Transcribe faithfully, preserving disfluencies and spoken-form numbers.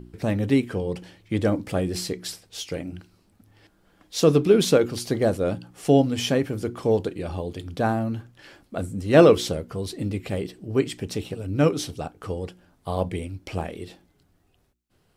Playing a D chord, you don't play the sixth string. So the blue circles together form the shape of the chord that you're holding down, and the yellow circles indicate which particular notes of that chord are being played.